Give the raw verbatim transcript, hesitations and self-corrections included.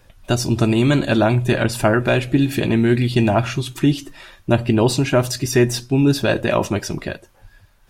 Das Unternehmen erlangte als Fallbeispiel für eine mögliche Nachschusspflicht nach Genossenschaftsgesetz bundesweite Aufmerksamkeit.